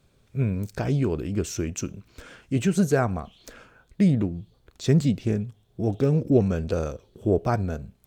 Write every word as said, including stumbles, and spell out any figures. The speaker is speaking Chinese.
嗯该有的一个水准，也就是这样嘛。例如前几天我跟我们的伙伴们